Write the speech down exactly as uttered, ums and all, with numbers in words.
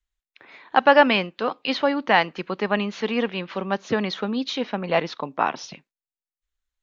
A pagamento, i suoi utenti potevano inserirvi informazioni su amici e familiari scomparsi.